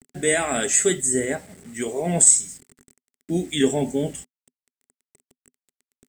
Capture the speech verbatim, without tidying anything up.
Albert Schweitzer du Raincy, où il rencontre